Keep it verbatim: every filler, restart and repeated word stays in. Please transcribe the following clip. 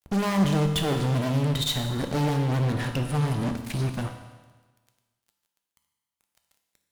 The landlord told him in an undertone that the young woman had a violent fever.